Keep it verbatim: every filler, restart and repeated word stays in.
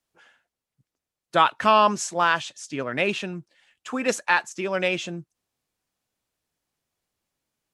dot com slash Steeler Nation. Tweet us at Steeler Nation.